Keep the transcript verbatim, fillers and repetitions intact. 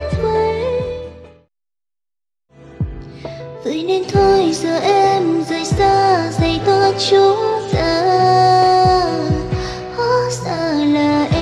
Vậy nên thôi giờ em rời xa, dạy ta chúng ta. Hóa ra là